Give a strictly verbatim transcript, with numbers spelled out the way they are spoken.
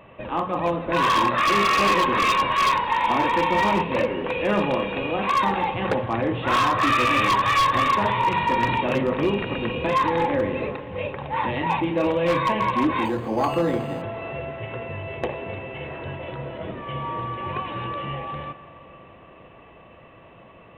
alcoholic beverages, food beverages, artificial honey flavors, air horns, and electronic amplifiers shall not be permitted, and such instruments shall be removed from the spectator area. The N C double A thanks you for your cooperation.